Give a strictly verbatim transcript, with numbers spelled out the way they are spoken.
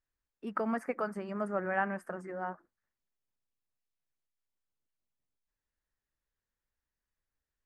¿Y cómo es que conseguimos volver a nuestra ciudad?